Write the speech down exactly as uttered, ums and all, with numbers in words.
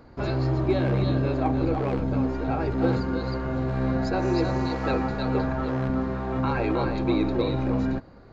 together, those ocular broadcasts that I personally suddenly felt, look, I want to be in broadcast.